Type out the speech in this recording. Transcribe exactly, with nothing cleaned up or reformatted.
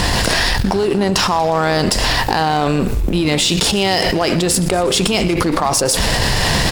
gluten intolerant. Um, you know, she can't like just go, she can't do pre-processed